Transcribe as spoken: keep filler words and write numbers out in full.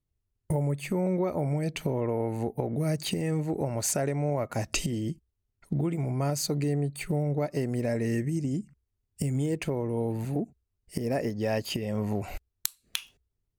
Omucungwa omwetooloovu ogwa kyenvu omusalemu wakati guli mu maaso g'emicungwa emirala ebiri emyetooloovu era egya kyenvu.